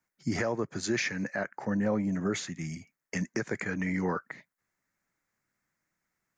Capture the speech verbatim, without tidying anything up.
He held a position at Cornell University in Ithaca, New York.